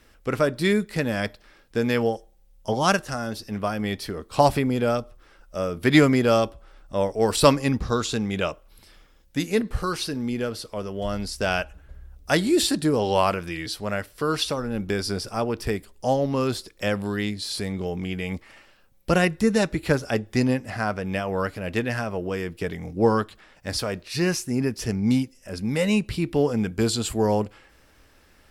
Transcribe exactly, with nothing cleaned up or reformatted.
But if I do connect, then they will a lot of times invite me to a coffee meetup, a video meetup, or, or some in-person meetup. The in-person meetups are the ones that I used to do a lot of these. When I first started in business, I would take almost every single meeting. But I did that because I didn't have a network and I didn't have a way of getting work. And so I just needed to meet as many people in the business world